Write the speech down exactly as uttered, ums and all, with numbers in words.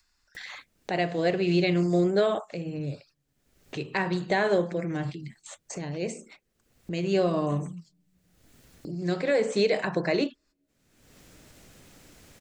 para poder vivir en un mundo eh, que, habitado por máquinas. O sea, es medio, no quiero decir apocalíptico.